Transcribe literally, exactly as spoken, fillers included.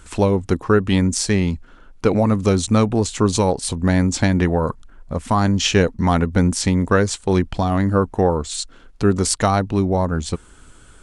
flow of the Caribbean Sea that one of those noblest results of man's handiwork, a fine ship, might have been seen gracefully plowing her course through the sky-blue waters of